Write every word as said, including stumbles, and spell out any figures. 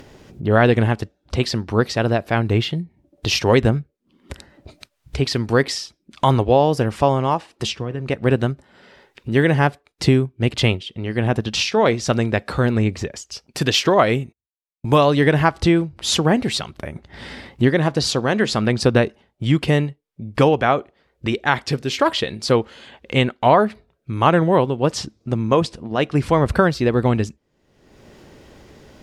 You're either going to have to take some bricks out of that foundation, destroy them, take some bricks on the walls that are falling off, destroy them, get rid of them. You're going to have to make a change, and you're going to have to destroy something that currently exists. To destroy, well, you're going to have to surrender something. You're going to have to surrender something so that you can go about the act of destruction. So in our modern world, what's the most likely form of currency that we're going to